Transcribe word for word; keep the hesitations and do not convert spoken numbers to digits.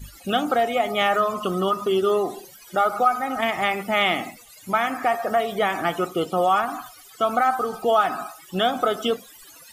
nâng phải đi nhà rong chùm nôn phi ru đòi quan nâng ai an thà bán cắt cái đây dạng ai chốt tuyệt thoá xóm ra pru quan nâng phải chụp